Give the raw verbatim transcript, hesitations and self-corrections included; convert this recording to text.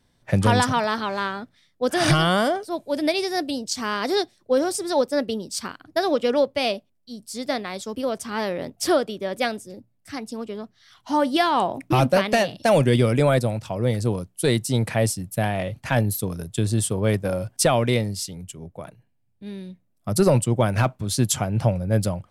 很正常。好啦好啦好啦，我真的说我的能力就真的比你差，就是我说是不是我真的比你差？但是我觉得如果被以职等来说比我差的人彻底的这样子看清，我觉得说好哟、欸、啊，但但但我觉得有另外一种讨论，也是我最近开始在探索的，就是所谓的教练型主管。嗯，啊，这种主管他不是传统的那种